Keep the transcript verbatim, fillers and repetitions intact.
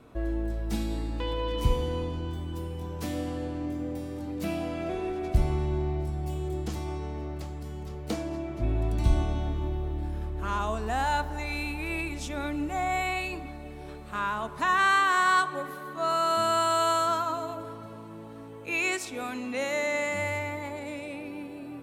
How lovely is your name, how powerful is your name.